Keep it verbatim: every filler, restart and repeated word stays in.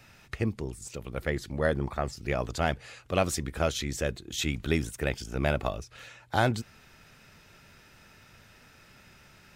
pimples and stuff on their face and wearing them constantly all the time. But obviously because she said she believes it's connected to the menopause. And